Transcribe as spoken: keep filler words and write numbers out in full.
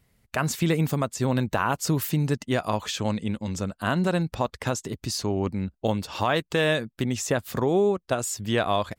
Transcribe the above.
Ganz viele Informationen dazu findet ihr auch schon in unseren anderen Podcast-Episoden. Und heute bin ich sehr froh, dass wir auch